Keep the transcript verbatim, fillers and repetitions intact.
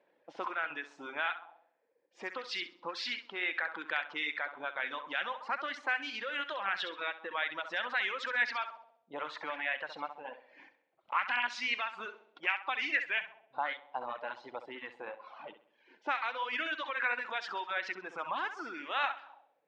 早速なんですが、瀬戸市都市計画課計画係の矢野聡さんにいろいろとお話を伺ってまいります。矢野さん、よろしくお願いします。よろしくお願いいたします。新しいバス、やっぱりいいですね。はい、あの新しいバスいいです。はい。さあ、あのいろいろとこれからね詳しくお伺いしていくんですが、まずは